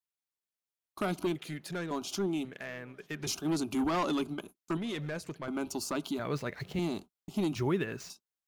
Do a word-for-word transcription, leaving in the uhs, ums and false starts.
Crash Bandicoot tonight on stream, and it, the stream doesn't do well. It like for me, it messed with my mental psyche. I was like, I can't, I can't enjoy this.